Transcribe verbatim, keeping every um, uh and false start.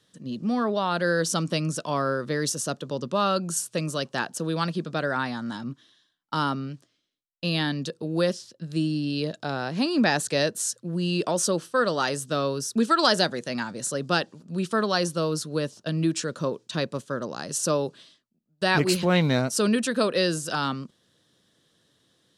need more water. Some things are very susceptible to bugs, things like that. So we want to keep a better eye on them. Um, and with the uh, hanging baskets, we also fertilize those. We fertilize everything, obviously, but we fertilize those with a NutriCoat type of fertilize. So that Explain we, that. So NutriCoat is um,